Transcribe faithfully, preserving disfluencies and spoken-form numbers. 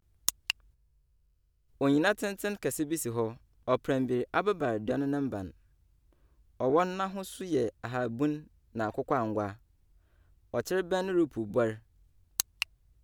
Onyina tsentsen kɛse bi si hɔ. Ɔprɛmbi ababar dua no ne mban. Ɔwɔ no n'ahosu yɛ ahabun na akokɔ angua. Ɔkyerɛbɛn no repuw bɔr.